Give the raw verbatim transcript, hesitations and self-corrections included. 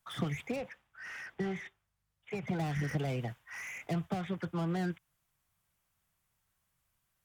gesolliciteerd. Dus veertien dagen geleden. En pas op het moment